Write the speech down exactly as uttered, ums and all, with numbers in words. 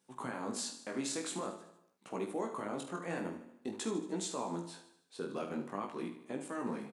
crowns every six months. Twenty-four crowns per annum, in two installments, said Levin promptly and firmly.